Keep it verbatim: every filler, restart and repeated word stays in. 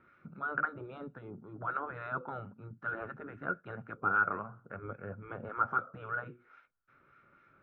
buen rendimiento y, y buenos videos con inteligencia artificial, tienes que pagarlo. Es, es- es más factible